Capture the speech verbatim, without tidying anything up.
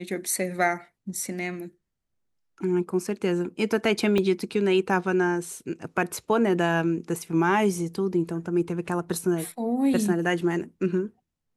de observar no cinema. Ah, com certeza. E tu até tinha me dito que o Ney tava nas. Participou, né, da, das filmagens e tudo, então também teve aquela persona- Foi. personalidade mais. Uhum.